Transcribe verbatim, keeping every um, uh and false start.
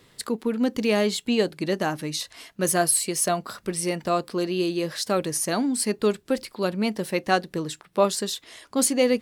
por materiais biodegradáveis, mas a associação que representa a hotelaria e a restauração, um setor particularmente afetado pelas propostas, considera